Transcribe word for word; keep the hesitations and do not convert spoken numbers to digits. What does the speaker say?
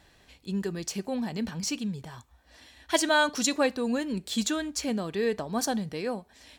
임금을 제공하는 방식입니다. 하지만 구직활동은 기존 채널을 넘어서는데요.